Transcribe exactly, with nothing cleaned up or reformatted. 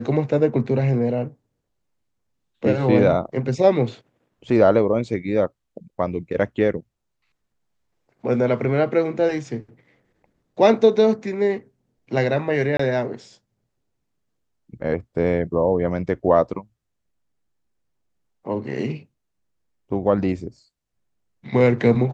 cómo estás de cultura general. Sí, Pero sí, bueno, da, empezamos. sí, dale, bro, enseguida, cuando quieras quiero. Bueno, la primera pregunta dice, ¿cuántos dedos tiene la gran mayoría de aves? Este, bro, obviamente cuatro. Ok, ¿Tú cuál dices? marcamos